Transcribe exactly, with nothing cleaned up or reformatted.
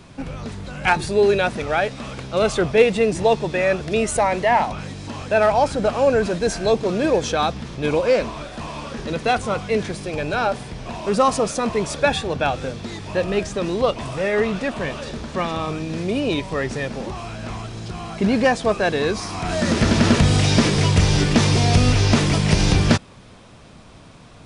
Absolutely nothing, right? Unless you're Beijing's local band, Mi San Dao, that are also the owners of this local noodle shop, Noodle Inn. And if that's not interesting enough, there's also something special about them that makes them look very different from me, for example. Can you guess what that is?